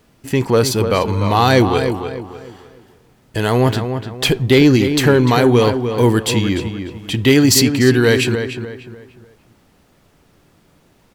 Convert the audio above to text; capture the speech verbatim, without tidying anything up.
think less about my will, and I want to t daily turn my will over to you, to daily seek your direction.